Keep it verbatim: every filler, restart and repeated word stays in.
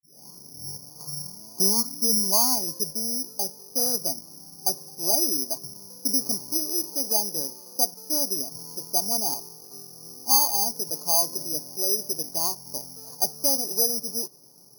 First in line to be a servant, a slave, to be completely surrendered, subservient to someone else. Paul answered the call to be a slave to the gospel, a servant willing to do